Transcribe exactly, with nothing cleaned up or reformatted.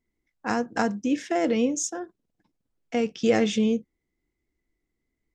A, a diferença é que a gente